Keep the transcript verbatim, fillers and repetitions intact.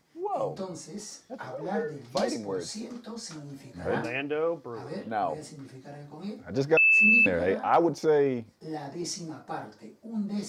Wow. Entonces, That's hablar de diez por ciento significa... Orlando Bruin. No. I just got there. I would say... La décima parte, un décimo.